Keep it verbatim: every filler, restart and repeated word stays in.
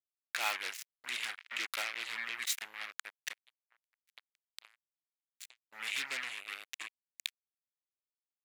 कागज भी हम जो कागज हम लोग इस्तेमाल करते हैं नहीं बनाई गई थी।